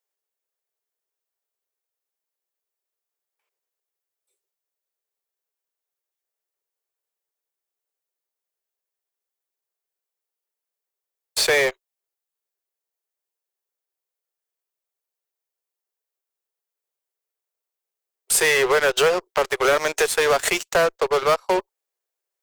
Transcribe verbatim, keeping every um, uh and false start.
Sí, sí, bueno, yo particularmente soy bajista, toco el bajo